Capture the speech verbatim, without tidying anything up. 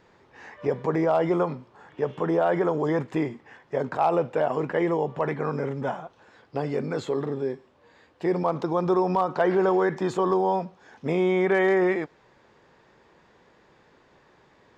எப்படியாகிலும் எப்படியாகிலும் உயர்த்தி என் காலத்தை அவர் கையில் ஒப்படைக்கணும்னு இருந்தால் நான் என்ன சொல்கிறது? தீர்மானத்துக்கு வந்துடுவோமா? கைகளை உயர்த்தி சொல்லுவோம், நீரே